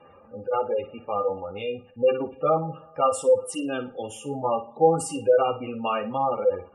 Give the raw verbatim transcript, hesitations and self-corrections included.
întreaga echipă a României. Ne luptăm ca să obținem o sumă considerabil mai mare